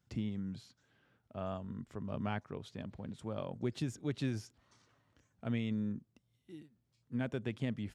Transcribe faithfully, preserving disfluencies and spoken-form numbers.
teams um, from a macro standpoint as well, which is which is, I mean, not that they can't be